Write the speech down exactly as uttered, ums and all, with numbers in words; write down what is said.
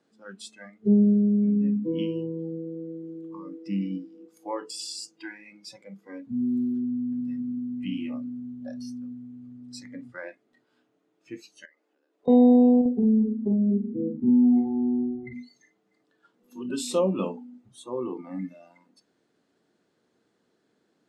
third string, and then E or D, fourth string, second fret, and then B on that's the second fret, fifth string. For the solo, solo man. Uh,